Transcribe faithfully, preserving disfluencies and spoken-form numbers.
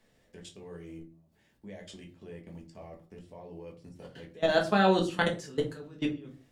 their story. We actually click and we talk. There's follow ups and stuff like Yeah, that. that's why I was trying to link up with you.